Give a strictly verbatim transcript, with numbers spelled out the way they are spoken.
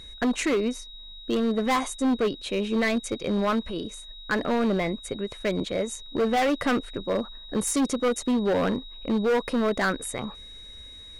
Untruths, being the vest and breeches united in one piece and ornamented with fringes, were very comfortable and suitable to be worn in walking or dancing.